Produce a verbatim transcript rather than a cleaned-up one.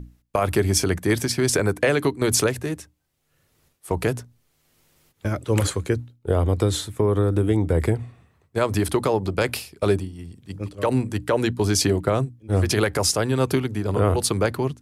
paar keer geselecteerd is geweest en het eigenlijk ook nooit slecht deed? Fouquet. Ja, Thomas Fouquet. Ja, maar dat is voor de wingback, hè? Ja, want die heeft ook al op de back... Allee, die, die, die, kan, die kan die positie ook aan. Ja. Een beetje gelijk Kastanje natuurlijk, die dan ook plots een back wordt.